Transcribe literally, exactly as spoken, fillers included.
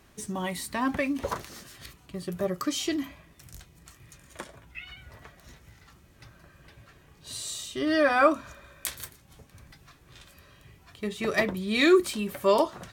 This is my stamping. Gives a better cushion. So, gives you a beautiful